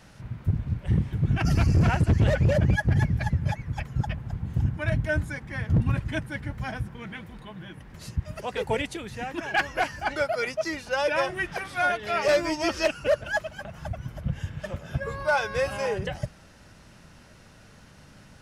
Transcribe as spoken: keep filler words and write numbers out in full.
Murekanseke, murekanseke pasi ubone gukomeza. Okay, kora icyo ushaka. Ngo kora icyo ushaka. Cyangwa icyo ushaka. Yabigisha. Uko ameze.